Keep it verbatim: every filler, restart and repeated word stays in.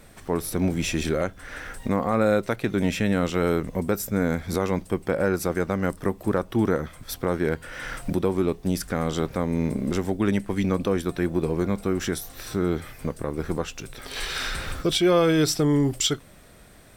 W Polsce mówi się źle, no ale takie doniesienia, że obecny zarząd P P L zawiadamia prokuraturę w sprawie budowy lotniska, że tam, że w ogóle nie powinno dojść do tej budowy, no to już jest naprawdę chyba szczyt. Znaczy ja jestem przekonany,